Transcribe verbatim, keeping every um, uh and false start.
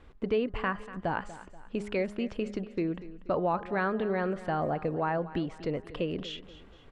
The day passed thus. He scarcely tasted food, but walked round and round the cell like a wild beast in its cage.